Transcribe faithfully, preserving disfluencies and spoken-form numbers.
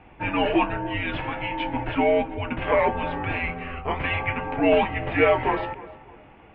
In a hundred years for each of them, dog, where the powers be, I'm eager to brawl you down my